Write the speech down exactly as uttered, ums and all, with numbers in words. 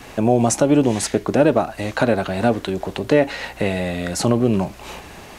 もうマスタービルドのスペックであれば、えー、彼らが選ぶということで、えー、その分の